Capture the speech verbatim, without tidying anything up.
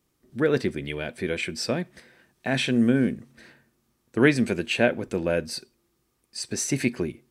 relatively new outfit, I should say, Ashen Moon. The reason for the chat with the lads specifically